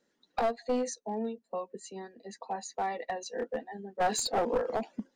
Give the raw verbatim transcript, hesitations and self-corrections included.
Of these, only Poblacion is classified as urban and the rest are rural.